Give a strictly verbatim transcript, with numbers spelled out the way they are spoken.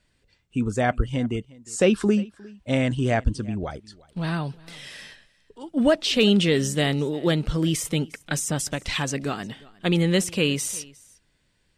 He was apprehended safely, and he happened to be white. Wow. What changes then when police think a suspect has a gun? I mean, in this case,